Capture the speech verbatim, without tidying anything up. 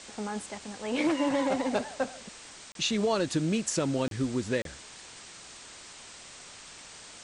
For months, definitely. She wanted to meet someone who was there.